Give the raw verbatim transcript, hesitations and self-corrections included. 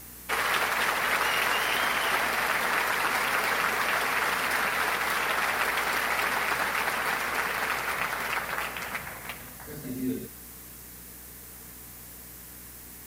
¿Qué sentido?